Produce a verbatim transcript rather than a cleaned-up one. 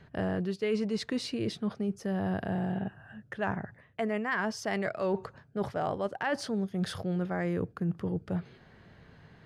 Uh, dus deze discussie is nog niet uh, uh, klaar. En daarnaast zijn er ook nog wel wat uitzonderingsgronden waar je op kunt beroepen.